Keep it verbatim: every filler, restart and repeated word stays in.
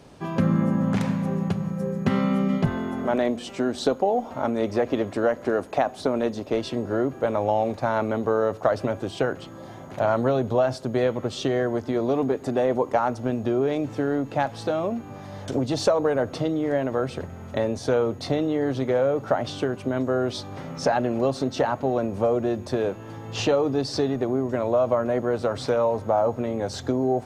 My name's Drew Sipple. I'm the Executive Director of Capstone Education Group and a longtime member of Christ Methodist Church. Uh, I'm really blessed to be able to share with you a little bit today of what God's been doing through Capstone. We just celebrated our ten year anniversary. And so ten years ago, Christ Church members sat in Wilson Chapel and voted to show this city that we were going to love our neighbor as ourselves by opening a school